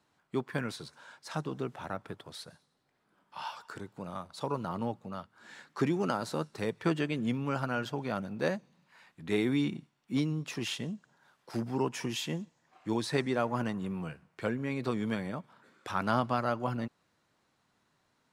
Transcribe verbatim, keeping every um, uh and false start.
이 표현을 써서 사도들 발 앞에 뒀어요. 아, 그랬구나. 서로 나누었구나. 그리고 나서 대표적인 인물 하나를 소개하는데 레위인 출신, 구브로 출신 요셉이라고 하는 인물, 별명이 더 유명해요. 바나바라고 하는